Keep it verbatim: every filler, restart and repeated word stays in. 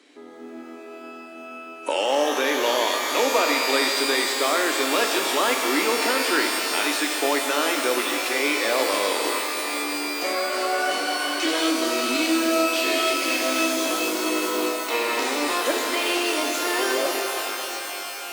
All day long, nobody plays today's stars and legends like real country. ninety-six point nine W K L O.